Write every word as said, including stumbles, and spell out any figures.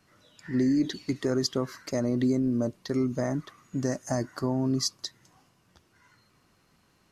Lead guitarist of Canadian metal band The Agonists.